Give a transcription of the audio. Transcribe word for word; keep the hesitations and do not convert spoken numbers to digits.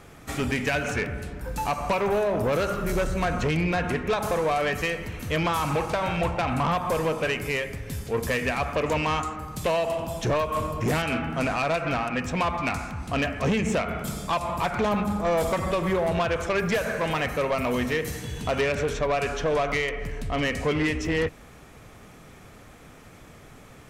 સુધી ચાલશે. આ પર્વો વર્ષ દિવસમાં જૈનના જેટલા પર્વ આવે છે એમાં આ મોટામાં મોટા મહાપર્વ તરીકે ઓળખાય છે. આ પર્વમાં તપ, જપ, ધ્યાન અને આરાધના અને ક્ષમાપના અને અહિંસા આ આટલા કર્તવ્યો અમારે ફરજિયાત પ્રમાણે કરવાના હોય છે. આ દેરાસર સવારે છ વાગે અમે ખોલીએ છીએ.